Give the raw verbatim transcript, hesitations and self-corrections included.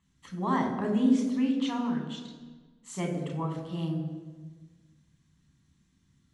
"What are these three charged?" said the Dwarf King.